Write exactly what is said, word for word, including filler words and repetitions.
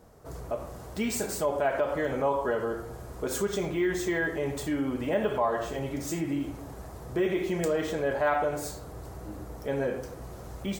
a decent snowpack up here in the Milk River. But switching gears here into the end of March, and you can see the big accumulation that happens in the east